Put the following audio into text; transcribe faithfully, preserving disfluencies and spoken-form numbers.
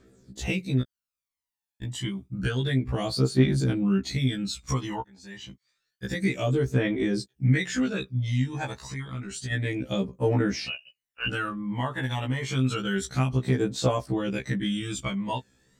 taking into building processes and routines for the organization. I think the other thing is make sure that you have a clear understanding of ownership. There are marketing automations or there's complicated software that can be used by multiple